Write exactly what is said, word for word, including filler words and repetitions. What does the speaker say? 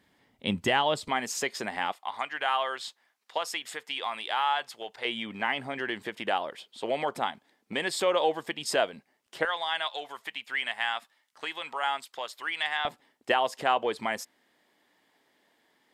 In Dallas, minus six and a half, one hundred dollars plus eight fifty on the odds will pay you nine hundred fifty dollars. So one more time, Minnesota over fifty-seven, Carolina over fifty-three and a half, Cleveland Browns plus three and a half, Dallas Cowboys minus